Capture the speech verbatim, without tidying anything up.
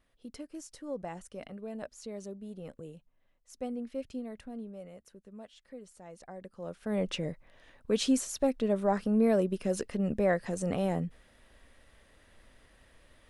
He took his tool basket and went upstairs obediently, spending fifteen or twenty minutes with a much-criticized article of furniture, which he suspected of rocking merely because it couldn't bear Cousin Anne.